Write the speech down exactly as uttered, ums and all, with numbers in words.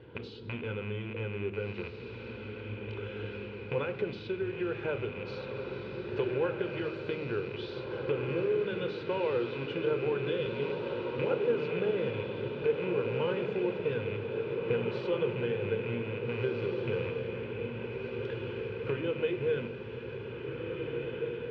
the enemy and the avenger. When I consider your heavens, the work of your fingers, the moon and the stars which you have ordained, what is man that you are mindful of him, and the Son of Man that you visit him? For you have made him